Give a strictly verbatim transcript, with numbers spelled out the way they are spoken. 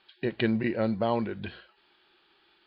it can be unbounded.